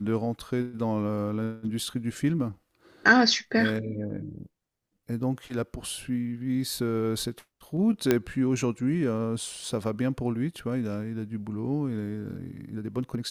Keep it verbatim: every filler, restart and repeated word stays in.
de rentrer dans la- l'industrie du film. Ah, super. Et, et donc, il a poursuivi ce- cette route. Et puis aujourd'hui, euh, ça va bien pour lui, tu vois. Il a, il a du boulot, il a, il a des bonnes connexions